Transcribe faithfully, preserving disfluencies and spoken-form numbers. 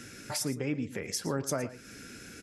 Moxley babyface, where it's like,